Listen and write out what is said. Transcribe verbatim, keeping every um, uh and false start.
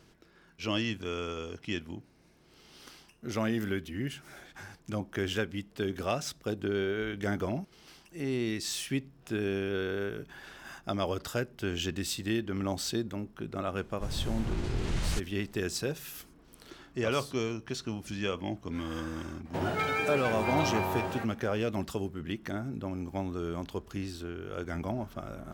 Jean-Yves, euh, qui êtes-vous ? Jean-Yves Ledu. Donc, euh, j'habite Grasse, près de Guingamp. Et suite euh, à ma retraite, j'ai décidé de me lancer donc, dans la réparation de ces vieilles T S F. Et alors, que, qu'est-ce que vous faisiez avant comme euh, boulot ? Alors avant, j'ai fait toute ma carrière dans le travaux publics, hein, dans une grande entreprise à Guingamp, enfin